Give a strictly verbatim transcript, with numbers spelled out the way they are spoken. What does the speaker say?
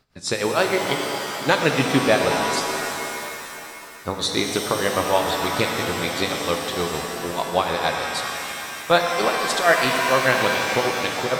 and say, well, you're, you're not going to do too bad with this. No, Steve, the program evolves. We can't think of an example or two of why that is. But we like to start each program with a quote and a quip.